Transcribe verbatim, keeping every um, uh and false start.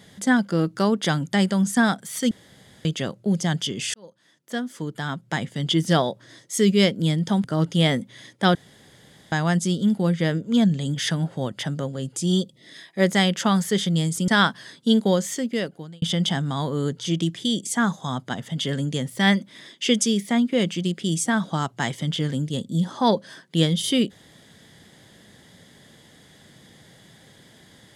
价格高涨带动下，四月者物价指数增幅达 百分之九， 四月年通高点，导致百万计英国人面临生活成本危机。而在创四十年新下，英国四月国内生产毛额 G D P 下滑 百分之零点三， 是继三月 G D P 下滑 百分之零点一 后连续